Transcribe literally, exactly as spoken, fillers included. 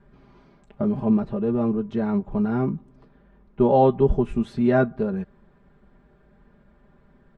و میخوام مطالبم رو جمع کنم، دعا دو خصوصیت داره.